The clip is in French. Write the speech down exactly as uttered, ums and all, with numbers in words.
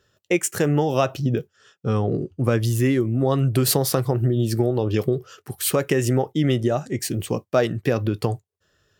extrêmement rapide. Euh, on, on va viser moins de deux cent cinquante millisecondes environ pour que ce soit quasiment immédiat et que ce ne soit pas une perte de temps.